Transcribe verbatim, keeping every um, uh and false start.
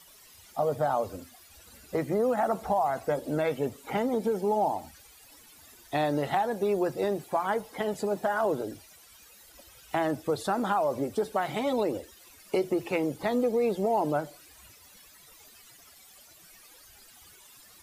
of a thousand. If you had a part that measured ten inches long, and it had to be within five-tenths of a thousand, and for somehow, if you just by handling it, it became ten degrees warmer,